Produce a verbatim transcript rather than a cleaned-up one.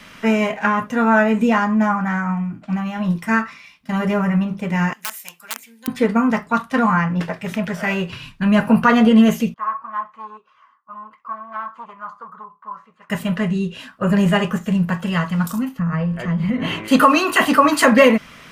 Per a trovare Diana, una, una mia amica, che non vedevo veramente da, da secoli, non ci vedevamo da quattro anni, perché sempre sei la mia compagna di università, con altri, con, con altri del nostro gruppo, si cerca sempre di organizzare queste rimpatriate, ma come fai? Cioè, si comincia, si comincia bene.